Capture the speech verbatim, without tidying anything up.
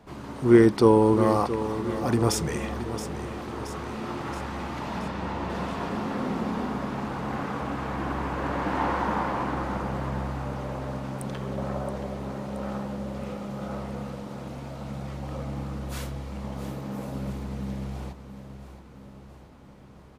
ウエイトがありますね。